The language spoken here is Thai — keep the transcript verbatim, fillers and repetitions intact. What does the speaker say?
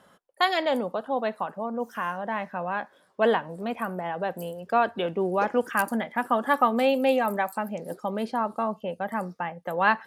ถ้างั้นเดี๋ยวหนูก็โทรไปขอโทษลูกค้าก็ได้ค่ะว่าวันหลังไม่ทำแล้วแบบนี้ก็เดี๋ยวดูว่าลูกค้าคนไหนถ้าเขาถ้าเขาไม่ไม่ยอมรับความเห็นหรือเขาไม่ชอบก็โอเคก็ทำไปแต่ว่า